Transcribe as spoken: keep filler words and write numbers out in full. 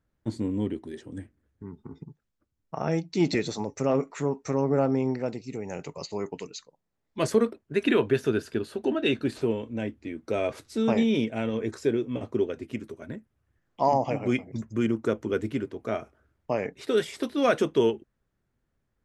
その能力でしょうね。うんうんうん。アイティー というと、そのプラ、プロ、プログラミングができるようになるとか、そういうことですか？まあ、それできればベストですけど、そこまで行く必要ないっていうか、普通はい。に、あの、Excel マクロができるとかね、ああ、はいはいは V、い。VLOOKUP ができるとか、はい。一つ、一つはちょっと